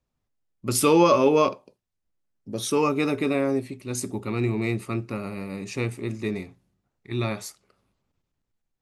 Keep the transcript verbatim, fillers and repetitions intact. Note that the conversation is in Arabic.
بس هو هو بس هو كده كده يعني في كلاسيكو كمان يومين، فانت شايف ايه الدنيا، ايه اللي هيحصل؟